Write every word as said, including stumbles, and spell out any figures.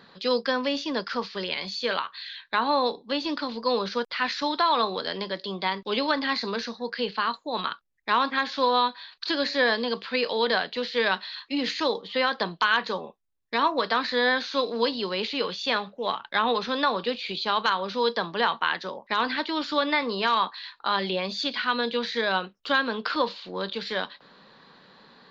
就跟微信的客服联系了，然后微信客服跟我说他收到了我的那个订单，我就问他什么时候可以发货嘛，然后他说这个是那个 pre-order， 就是预售，所以要等八周。然后我当时说我以为是有现货，然后我说那我就取消吧，我说我等不了八周。然后他就说那你要呃联系他们就是专门客服，就是